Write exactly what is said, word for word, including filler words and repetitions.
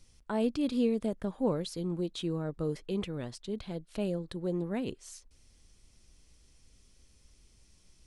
I did hear that the horse in which you are both interested had failed to win the race.